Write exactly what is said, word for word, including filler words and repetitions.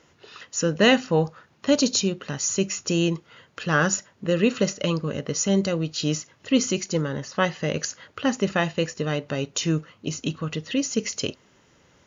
So therefore, thirty-two plus sixteen plus the reflex angle at the center, which is three hundred sixty minus five x, plus the five x divided by two is equal to three hundred sixty.